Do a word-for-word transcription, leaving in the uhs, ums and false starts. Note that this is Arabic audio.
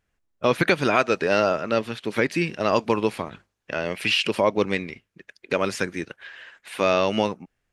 هو الفكرة في العدد، يعني أنا أنا في دفعتي أنا أكبر دفعة، يعني مفيش دفعة أكبر مني، الجامعة لسه جديدة. فهم